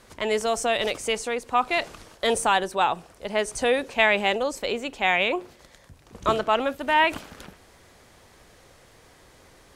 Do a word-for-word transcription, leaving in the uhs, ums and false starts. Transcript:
And there's also an accessories pocket inside as well. It has two carry handles for easy carrying on the bottom of the bag.